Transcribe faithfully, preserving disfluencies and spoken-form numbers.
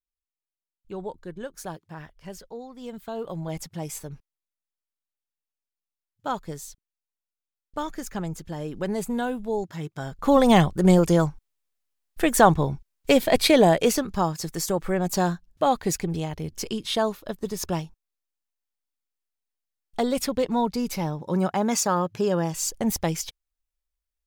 Your What Good Looks Like pack has all the info on where to place them. Barkers. Barkers come into play when there's no wallpaper calling out the meal deal. For example, if a chiller isn't part of the store perimeter, barkers can be added to each shelf of the display. A little bit more detail on your M S R, P O S and space.